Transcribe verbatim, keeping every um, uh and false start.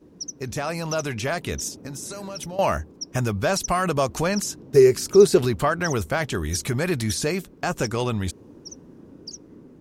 Italian leather jackets, and so much more. And the best part about Quince, they exclusively partner with factories committed to safe, ethical, and responsible